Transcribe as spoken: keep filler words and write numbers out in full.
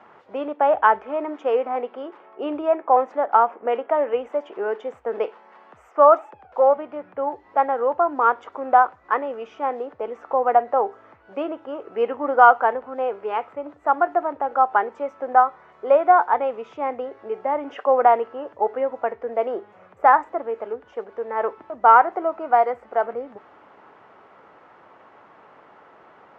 దీనిపై అధ్యయనం చేయడానికి Indian council of medical research యోచిస్తుంది. Spores Covid two తన రూపం మార్చుకుందా అనే విషయాన్ని తెలుసుకోవడంతో దీనికి విరుగుడుగా కనుగొనే వ్యాక్సిన్ సమర్థవంతంగా పనిచేస్తుందా లేదా అనే విషయాన్ని నిర్ధారించుకోవడానికి ఉపయోగపడుతుందని శాస్త్రవేత్తలు చెబుతున్నారు. భారత్లోకి వైరస్ ప్రబలి